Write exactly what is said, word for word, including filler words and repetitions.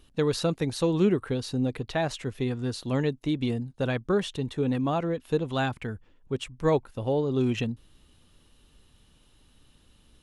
There was something so ludicrous in the catastrophe of this learned Theban that I burst into an immoderate fit of laughter, which broke the whole illusion.